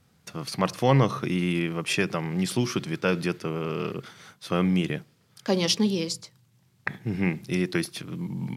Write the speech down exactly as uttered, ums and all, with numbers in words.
в смартфонах и вообще там не слушают, витают где-то в своем мире? Конечно, есть. Угу. И то есть